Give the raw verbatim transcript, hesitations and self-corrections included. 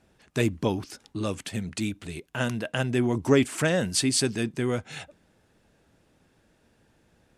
They both loved him deeply, and, and they were great friends. He said that they were